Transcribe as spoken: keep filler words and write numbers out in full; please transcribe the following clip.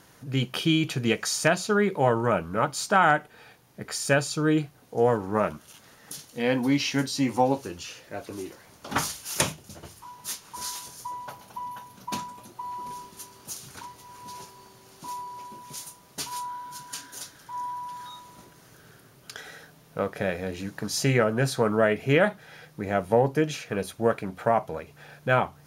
the key to the accessory or run, not start, accessory or run. And we should see voltage at the meter. Okay, as you can see on this one right here, we have voltage and it's working properly. Now,